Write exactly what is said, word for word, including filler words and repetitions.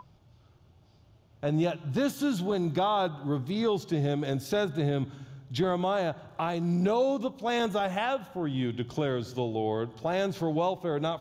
And yet this is when God reveals to him and says to him, Jeremiah, I know the plans I have for you, declares the Lord, plans for welfare, not